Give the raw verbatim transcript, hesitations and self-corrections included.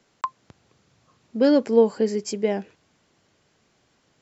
было плохо из за тебя